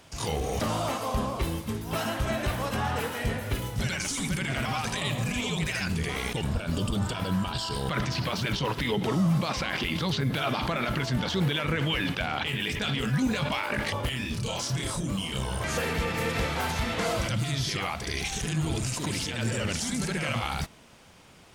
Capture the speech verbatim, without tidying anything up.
Versión pregrabada en Río Grande. Comprando tu entrada en mayo, participas del sorteo por un pasaje y dos entradas para la presentación de La Revuelta en el estadio Luna Park el dos de junio. También llévate el nuevo disco original de la versión pregrabada.